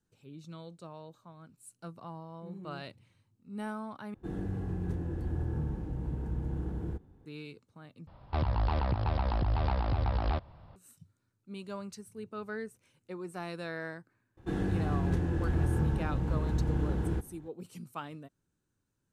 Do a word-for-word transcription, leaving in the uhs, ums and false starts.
occasional dull haunts of all, mm-hmm. but no, I mean, the plan. Me going to sleepovers, it was either, you know, we're gonna sneak out, go into the woods, and see what we can find there.